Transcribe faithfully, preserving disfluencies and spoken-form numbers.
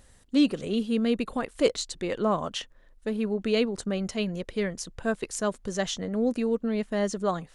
Legally, he may be quite fit to be at large, for he will be able to maintain the appearance of perfect self-possession in all the ordinary affairs of life.